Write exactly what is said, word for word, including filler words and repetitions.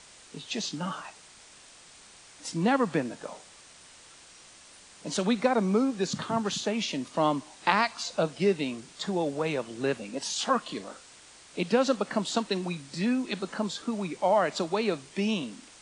It's just not. It's never been the goal. And so we've got to move this conversation from acts of giving to a way of living. It's circular. It doesn't become something we do. It becomes who we are. It's a way of being.